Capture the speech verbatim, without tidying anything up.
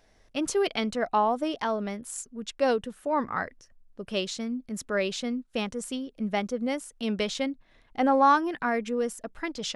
Into it enter all the elements which go to form art: vocation, inspiration, fantasy, inventiveness, ambition, and a long and arduous apprenticeship.